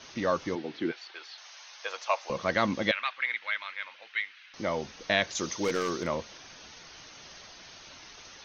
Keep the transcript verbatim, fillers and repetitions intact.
P R field goal too is, is is a tough look. Like I'm again, I'm not putting any blame on him. I'm hoping, you know, X or Twitter, you know,